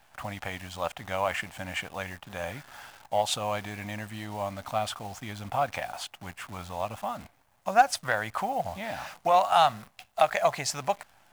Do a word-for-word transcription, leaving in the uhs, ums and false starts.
twenty pages left to go. I should finish it later today. Also, I did an interview on the Classical Theism podcast, which was a lot of fun. Oh, that's very cool. Yeah. Well, um, okay, okay. So the book